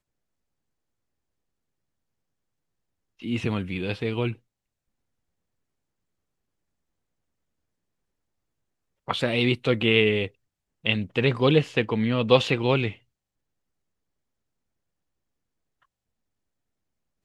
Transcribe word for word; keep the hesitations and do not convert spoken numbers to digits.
Y se me olvidó ese gol. O sea, he visto que en tres goles se comió doce goles.